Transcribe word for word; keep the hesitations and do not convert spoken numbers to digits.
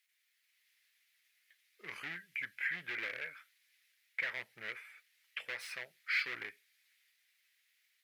Rue du Puy de l'Air, quarante-neuf, trois cents Cholet